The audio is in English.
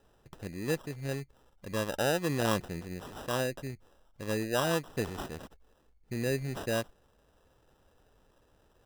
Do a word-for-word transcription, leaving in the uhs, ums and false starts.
had lifted him above all the mountains in the society of a wild physicist who made himself